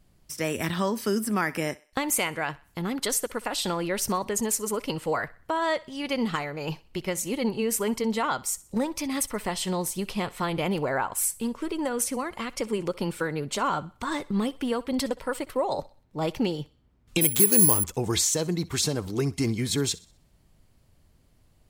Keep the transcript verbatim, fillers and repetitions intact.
Stay at Whole Foods Market. I'm Sandra, and I'm just the professional your small business was looking for. But you didn't hire me because you didn't use LinkedIn Jobs. LinkedIn has professionals you can't find anywhere else, including those who aren't actively looking for a new job, but might be open to the perfect role, like me. In a given month, over seventy percent of LinkedIn users